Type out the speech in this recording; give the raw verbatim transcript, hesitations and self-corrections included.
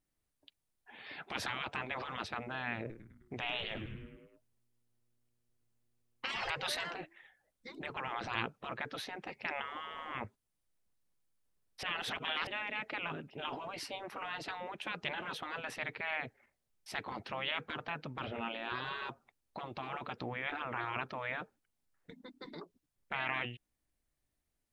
Pues hay bastante información de, de ella. ¿Por qué tú sientes, disculpa, o sea, por qué tú sientes que no? O sea, nuestro país yo diría que los, los hobbies sí influencian mucho. Tienes razón al decir que se construye parte de tu personalidad con todo lo que tú vives alrededor de tu vida. Pero